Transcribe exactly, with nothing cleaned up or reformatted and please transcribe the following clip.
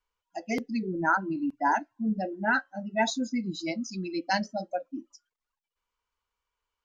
Aquell tribunal militar condemnà a diversos dirigents i militants del partit.